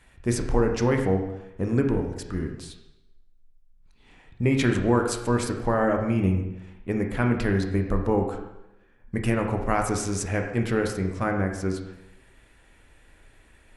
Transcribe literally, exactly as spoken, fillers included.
They support a joyful and liberal experience. Nature's works first acquire a meaning in the commentaries they provoke. Mechanical processes have interesting climaxes